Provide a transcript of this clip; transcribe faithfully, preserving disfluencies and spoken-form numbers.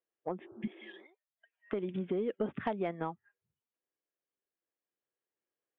des séries télévisées australiennes.